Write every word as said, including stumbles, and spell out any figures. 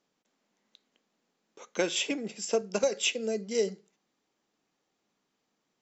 покажи мне задачи на день